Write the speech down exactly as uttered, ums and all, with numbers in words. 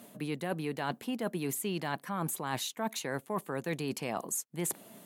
w w w dot p w c dot com slash structure for further details. This